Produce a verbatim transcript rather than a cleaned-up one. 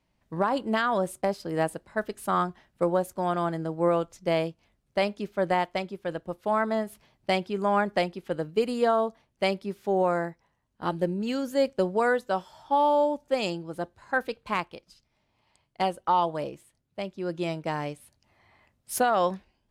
Right now, especially, that's a perfect song for what's going on in the world today. Thank you for that. Thank you for the performance. Thank you, Lauren. Thank you for the video. Thank you for um, the music, the words. The whole thing was a perfect package, as always. Thank you again, guys. So